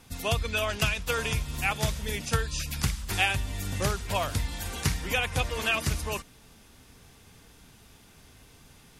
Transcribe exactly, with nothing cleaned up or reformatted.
Welcome to our nine thirty Avalon Community Church at Bird Park. We got a couple announcements real